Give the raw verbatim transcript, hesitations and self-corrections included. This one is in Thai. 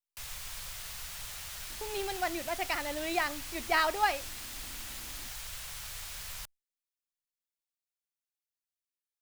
พรุ่งนี้มันวันหยุดราชการแล้วหรือยังหยุดยาวด้วย